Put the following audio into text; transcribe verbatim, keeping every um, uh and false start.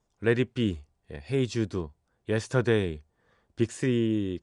Let It Be, Hey Jude, Yesterday, 빅쓰리